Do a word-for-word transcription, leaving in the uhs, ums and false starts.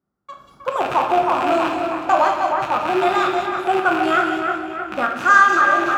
ก็เหมือนขอกูขอมึงแต่ว่าแต่ว่าขอแค่นี้แหละเรื่องตรงเนี้ยอย่าข้ามมาได้ไหม